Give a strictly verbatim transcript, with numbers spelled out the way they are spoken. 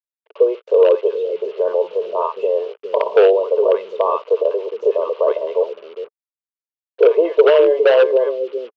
police to like just use his Dremel to knock in a hole in the right spot so that it would sit on the right angle. So here's the wiring diagram.